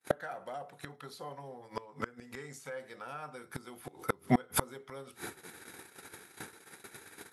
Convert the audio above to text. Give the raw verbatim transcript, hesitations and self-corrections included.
acabar, porque o pessoal não, não ninguém segue nada, quer dizer, eu vou fazer planos